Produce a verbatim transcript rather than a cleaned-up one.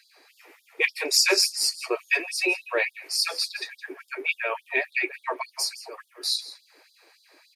It consists of a benzene ring substituted with amino anti-carboxyl groups.